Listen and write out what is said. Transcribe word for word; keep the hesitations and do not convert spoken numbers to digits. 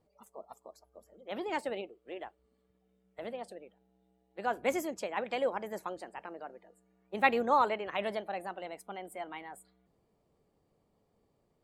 Of course, of course, of course. Everything has to be redone. Everything has to be redone. Because basis will change. I will tell you what is this functions, atomic orbitals. In fact, you know already in hydrogen, for example, you have exponential minus